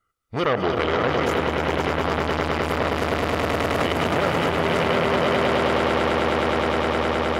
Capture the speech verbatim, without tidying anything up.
Мы работали ранее.